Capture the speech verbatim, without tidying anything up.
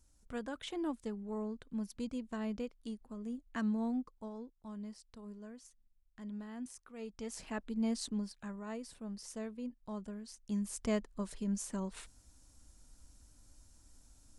Production of the world must be divided equally among all honest toilers, and man's greatest happiness must arise from serving others instead of himself.